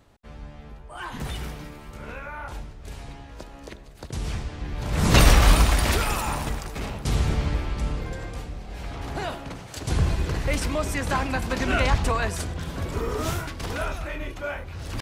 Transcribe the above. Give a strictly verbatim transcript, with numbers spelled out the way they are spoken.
Ich muss dir sagen, was mit dem Reaktor ist. Lass den nicht weg!